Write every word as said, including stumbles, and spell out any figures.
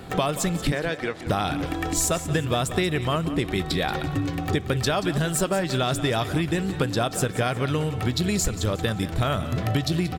ਪਾਲ ਸਿੰਘ ਖਹਿਰਾ ਗ੍ਰਿਫਤਾਰ, ਸੱਤ ਦਿਨ ਵਾਸਤੇ ਰਿਮਾਂਡ ਤੇ ਭੇਜਿਆ। ਤੇ ਪੰਜਾਬ ਵਿਧਾਨ ਸਭਾ ਇਜਲਾਸ ਦੇ ਆਖਰੀ ਦਿਨ ਪੰਜਾਬ ਸਰਕਾਰ ਵੱਲੋਂ ਬਿਜਲੀ ਸਮਝੌਤਿਆਂ ਦੀ ਥਾਂ ਬਿਜਲੀ